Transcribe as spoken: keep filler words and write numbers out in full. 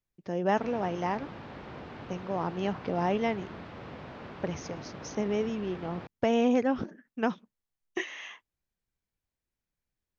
Y verlo bailar, tengo amigos que bailan y precioso, se ve divino, pero no,